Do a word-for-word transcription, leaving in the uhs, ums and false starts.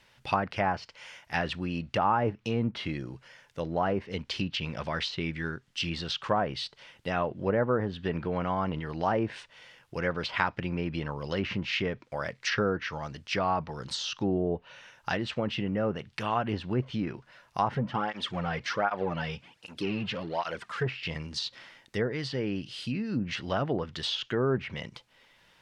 podcast as we dive into the life and teaching of our Savior, Jesus Christ. Now, whatever has been going on in your life, whatever's happening maybe in a relationship or at church or on the job or in school, I just want you to know that God is with you. Oftentimes when I travel and I engage a lot of Christians, there is a huge level of discouragement